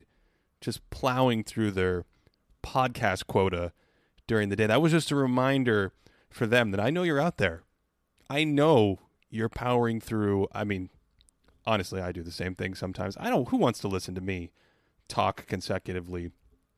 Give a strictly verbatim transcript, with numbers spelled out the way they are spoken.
just plowing through their podcast quota during the day. That was just a reminder for them that I know you're out there. I know you're powering through. I mean, honestly, I do the same thing sometimes. I don't, who wants to listen to me talk consecutively